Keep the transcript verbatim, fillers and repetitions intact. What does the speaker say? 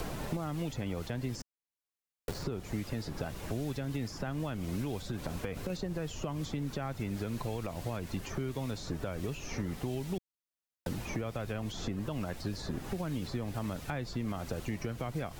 木兰目前有将近社区天使站，服务将近三万名弱势长辈。在现在双薪家庭、人口老化以及缺工的时代，有许多路需要大家用行动来支持。不管你是用他们爱心马载具捐发票，